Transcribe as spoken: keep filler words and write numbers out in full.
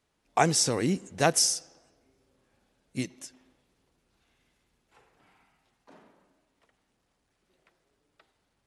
I'm sorry, that's it.